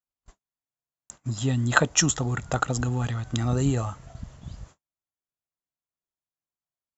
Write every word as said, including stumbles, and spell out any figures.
я не хочу с тобой так разговаривать мне надоело